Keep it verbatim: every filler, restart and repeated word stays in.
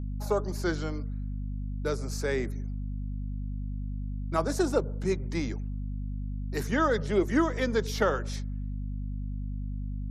circumcision doesn't save you. Now, this is a big deal. If you're a Jew, if you're in the church,